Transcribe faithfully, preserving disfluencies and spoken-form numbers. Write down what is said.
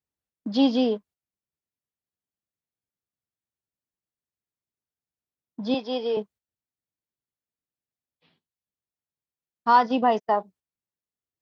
जी, जी। जी, जी, जी। हाँ जी, भाई साहब।